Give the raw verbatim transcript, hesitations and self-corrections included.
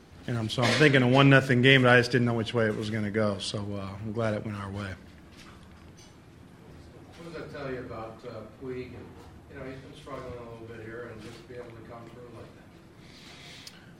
You know, so I'm thinking a one nothing game, but I just didn't know which way it was going to go. So uh, I'm glad it went our way. What does that tell you about uh, Puig? And, you know, he's been struggling a little bit here, and just be able to come through like that.